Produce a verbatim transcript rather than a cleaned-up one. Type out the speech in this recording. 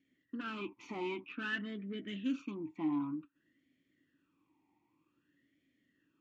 Might say it traveled with a hissing sound.